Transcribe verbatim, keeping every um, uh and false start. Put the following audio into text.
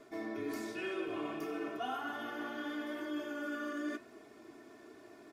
It's still on the line.